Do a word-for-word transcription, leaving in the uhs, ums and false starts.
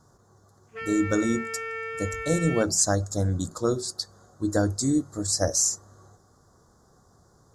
They believed that any website can be closed without due process.